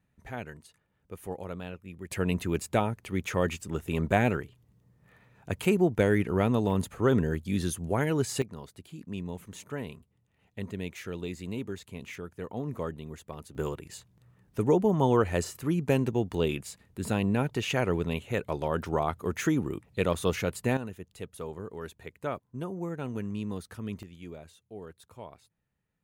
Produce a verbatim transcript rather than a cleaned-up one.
patterns before automatically returning to its dock to recharge its lithium battery. A cable buried around the lawn's perimeter uses wireless signals to keep Mimo from straying and to make sure lazy neighbors can't shirk their own gardening responsibilities. The RoboMower has three bendable blades designed not to shatter when they hit a large rock or tree root. It also shuts down if it tips over or is picked up. No word on when Mimo's coming to the U S or its cost.